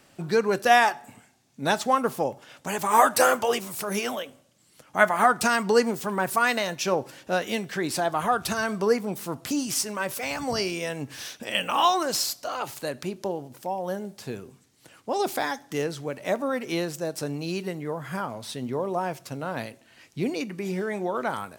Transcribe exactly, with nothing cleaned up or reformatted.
I'm good with that, and that's wonderful. But I have a hard time believing for healing. Or I have a hard time believing for my financial uh, increase. I have a hard time believing for peace in my family and, and all this stuff that people fall into. Well, the fact is, whatever it is that's a need in your house, in your life tonight, you need to be hearing word on it.